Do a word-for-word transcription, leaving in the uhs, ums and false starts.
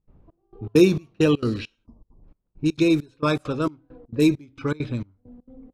baby killers. He gave his life for them. They betrayed him.